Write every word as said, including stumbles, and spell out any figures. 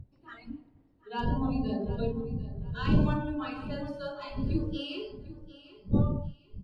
Radha, I want to myself, sir, thank you, A.